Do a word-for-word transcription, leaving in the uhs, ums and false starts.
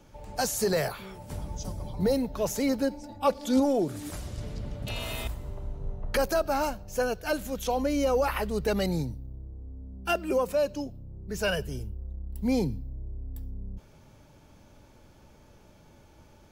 السلاح من قصيدة الطيور كتبها سنة ألف وتسعمية وواحد وتمانين قبل وفاته بسنتين. مين؟